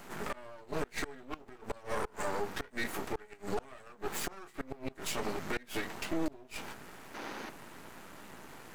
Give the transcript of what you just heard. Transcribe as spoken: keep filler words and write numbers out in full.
Uh, I want to show you a little bit about our, our technique for putting in wire, but first we want to look at some of the basic tools